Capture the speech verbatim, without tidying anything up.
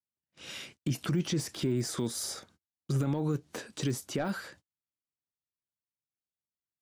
историческия Исус, за да могат чрез тях